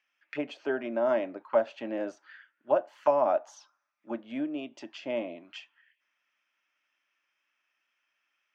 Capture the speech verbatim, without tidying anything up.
Page thirty-nine, the question is, what thoughts would you need to change